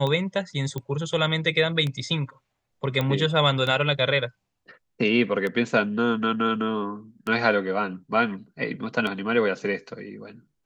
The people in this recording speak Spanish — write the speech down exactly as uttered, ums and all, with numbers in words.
noventa y en su curso solamente quedan veinticinco, porque Sí, muchos abandonaron la carrera. sí, porque piensan, no, no, no, no, no es a lo que van. Van, hey, me gustan los animales, voy a hacer esto. Y bueno.